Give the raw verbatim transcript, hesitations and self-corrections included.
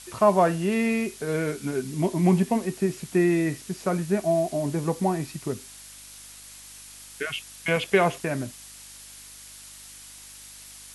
travaillé, euh, le- mon, mon diplôme était, c'était spécialisé en, en développement et site web. P H P, H P, H T M L.